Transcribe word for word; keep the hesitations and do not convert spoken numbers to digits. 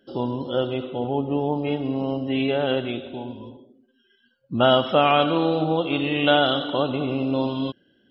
أن اخرجوا من دياركم ما فعلوه إلا قليل